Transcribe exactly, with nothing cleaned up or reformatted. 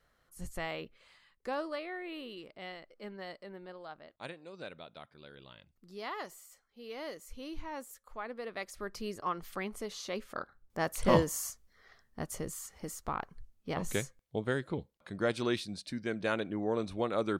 to say, "Go Larry," uh, in the in the middle of it. I didn't know that about Doctor Larry Lyon. Yes, he is. He has quite a bit of expertise on Francis Schaeffer. That's his oh. that's his his spot. Yes. Okay. Well, very cool. Congratulations to them down at New Orleans. One other